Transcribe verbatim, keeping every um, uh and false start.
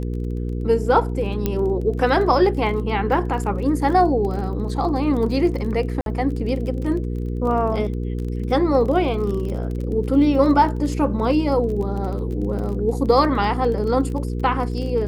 بالضبط يعني و وكمان باقول لك يعني هي عندها بتاع سبعين سنة و وما شاء الله يعني مديرة إنتاج في مكان كبير جدًا. واو! آآ فكان موضوع يعني وطول اليوم بقى بتشرب مَيّة و و وخضار معاها الlunch box بتاعها فيه